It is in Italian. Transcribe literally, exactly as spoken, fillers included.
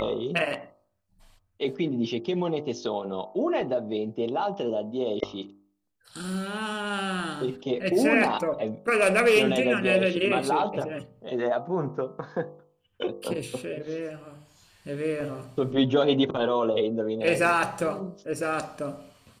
Eh. E quindi dice che monete sono? Una è da venti e l'altra è da dieci. Ah, perché eh una certo. è, quella da venti non è da dieci, ma l'altra eh. ed è appunto che è vero, è vero. Sono più giochi di parole, indovinate. Esatto, esatto.